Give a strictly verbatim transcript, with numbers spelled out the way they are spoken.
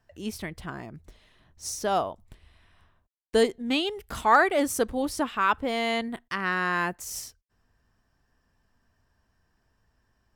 Eastern time. So the main card is supposed to happen at